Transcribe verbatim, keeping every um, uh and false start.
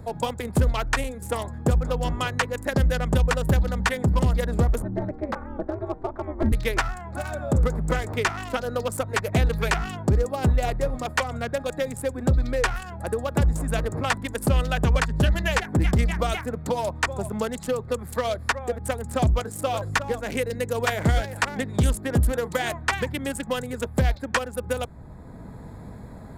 Bump into my theme song. Double O on my nigga, tell them that I'm double O seven, I'm James Bond. Yeah, this rapper's a delicate, but don't give a fuck, I'm a renegade. Break a barricade, tryna know what's up, nigga, elevate. But they want lay, I did with my farm, now then go tell you, say we no be made. I do what I disease, I did plant, give it sunlight, I watch it germinate. But they give back to the ball, cause the money choke, could be fraud. They be talking tough, but it's soft. Guess I hit a nigga where it hurts. Nigga, you still a Twitter rat. Making music money is a fact, the buttons of Della.